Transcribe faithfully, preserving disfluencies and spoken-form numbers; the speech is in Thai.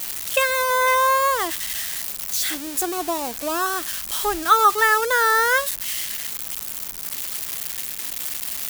แกฉันจะมาบอกว่าผลออกแล้วนะ